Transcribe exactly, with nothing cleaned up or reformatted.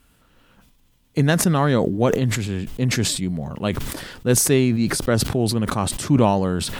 In that scenario, what interests interests you more? Like, let's say the express pull is going to cost two dollars,